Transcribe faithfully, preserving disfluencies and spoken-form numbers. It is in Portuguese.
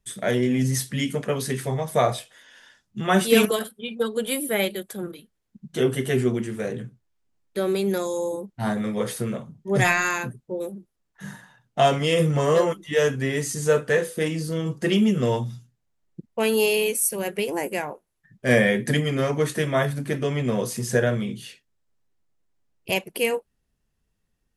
Aí eles explicam pra você de forma fácil. Mas E tem eu gosto de jogo de velho também. que é o que que é jogo de velho? Dominó, Ah, eu não gosto não. buraco. A minha irmã, um Eu dia desses, até fez um triminó. conheço, é bem legal. É, triminó eu gostei mais do que dominó, sinceramente. É porque eu